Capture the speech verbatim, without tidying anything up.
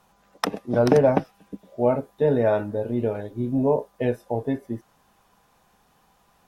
Galdera, kuartelean berriro egingo ez ote zizkion.